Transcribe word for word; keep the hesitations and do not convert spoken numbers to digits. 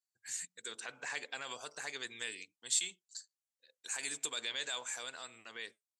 انت بتحط حاجه، انا بحط حاجه في دماغي ماشي، الحاجه دي بتبقى جماد او حيوان او نبات،